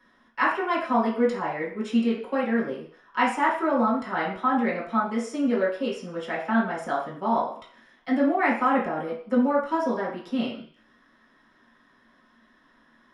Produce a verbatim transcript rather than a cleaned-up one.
After my colleague retired, which he did quite early, I sat for a long time pondering upon this singular case in which I found myself involved, and the more I thought about it, the more puzzled I became.